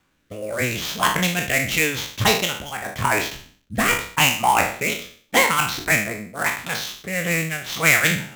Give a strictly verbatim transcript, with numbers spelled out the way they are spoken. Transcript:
Boys slamming my dentures, taking a bite of toast. That ain't my fit. Then I'm spending breakfast spitting and swearing.